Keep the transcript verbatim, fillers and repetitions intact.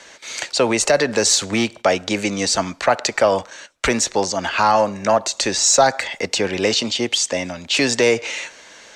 So we started this week by giving you some practical principles on how not to suck at your relationships. Then on Tuesday,